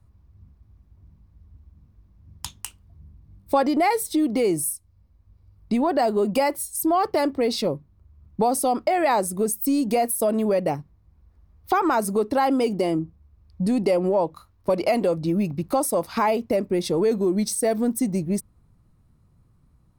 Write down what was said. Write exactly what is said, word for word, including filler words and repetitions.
For the next few days, the weather go get small temperature, but some areas go still get sunny weather. Farmers go try make dem do dem work for the end of the week because of high temperature wey go reach seventy degrees